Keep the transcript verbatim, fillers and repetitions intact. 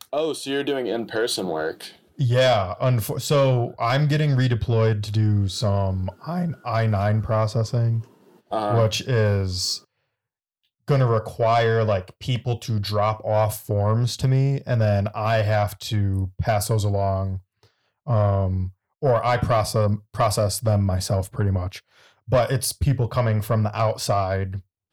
Oh, so you're doing in-person work. Yeah. Unfo- so I'm getting redeployed to do some I nine processing, uh-huh. which is going to require like people to drop off forms to me, and then I have to pass those along, um, or I process process them myself pretty much. But it's people coming from the outside